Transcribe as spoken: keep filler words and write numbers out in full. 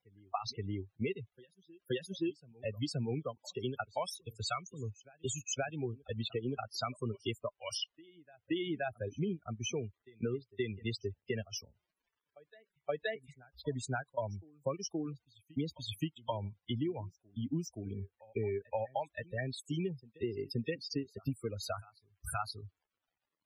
bare skal leve med det. For jeg synes ikke, at vi som ungdom skal indrette os efter samfundet. Jeg synes tværtimod, at vi skal indrette samfundet efter os. Det er i hvert fald min ambition med den næste generation. Og i dag skal vi snakke om folkeskolen, mere specifikt om elever i udskolingen, øh, og om, at der er en stigende øh, tendens til, at de føler sig presset.